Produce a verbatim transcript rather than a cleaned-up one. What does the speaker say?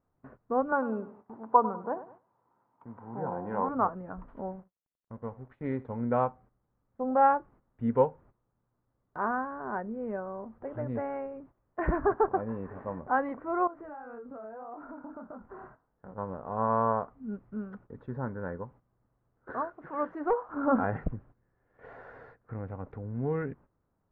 나는 못 봤는데? 물이 어, 아니라고. 물은 아니야. 어. 그러니까 혹시 정답? 정답? 비버? 아, 아니에요. 땡땡땡. 아니, 아니 잠깐만. 아니, 프로시라면서요. 잠깐만. 아, 음, 음. 취소 안 되나 이거? 어? 프로 취소? 아니. 그러면 잠깐 동물